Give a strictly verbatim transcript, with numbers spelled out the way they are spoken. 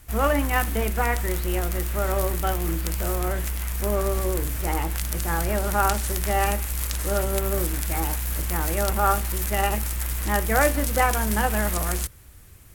Pulling up the Barker's heel, his poor old bones are sore. Whoa, Jack, the jolly old horse is Jack. Whoa, Jack, the jolly old horse is Jack. Now George has got another horse.